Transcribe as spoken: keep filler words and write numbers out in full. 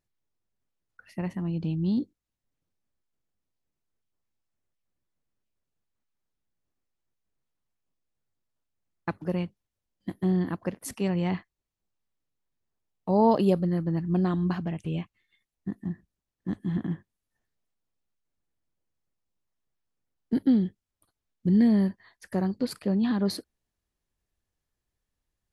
Coursera sama Udemy. Upgrade. Heeh, upgrade skill ya. Oh iya benar-benar menambah berarti ya. Heeh, heeh, heeh. Mm-mm, bener. Sekarang tuh skillnya harus